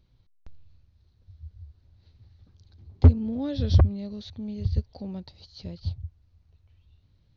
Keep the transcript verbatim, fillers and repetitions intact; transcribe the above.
ты можешь мне русским языком отвечать